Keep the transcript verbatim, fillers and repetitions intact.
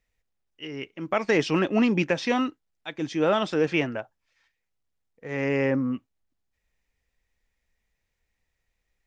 eh, en parte eso, una, una invitación a que el ciudadano se defienda. Eh,